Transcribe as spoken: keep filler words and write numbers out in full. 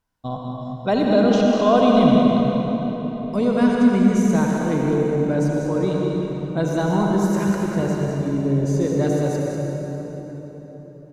ولی براش کاری نمیکنه. آیا وقتی به یه صخره یا گنبد بخوری و زمان سخت تصمیم گیری برسه دست از